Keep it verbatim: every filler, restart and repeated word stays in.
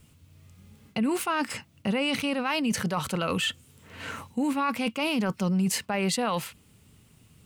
En hoe vaak reageren wij niet gedachteloos? Hoe vaak herken je dat dan niet bij jezelf?